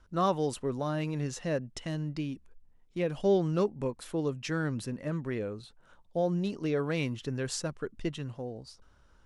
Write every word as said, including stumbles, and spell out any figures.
Novels were lying in his head ten deep. He had whole notebooks full of germs and embryos, all neatly arranged in their separate pigeonholes.